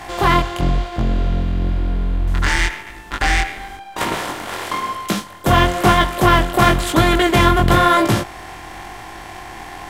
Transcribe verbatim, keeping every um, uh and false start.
Quack. Quack, quack, quack, quack, swimming down the pond.